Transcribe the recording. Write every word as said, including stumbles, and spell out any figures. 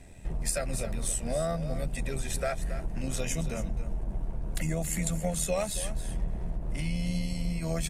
está nos abençoando, o momento de Deus está nos ajudando. E eu fiz um consórcio e hoje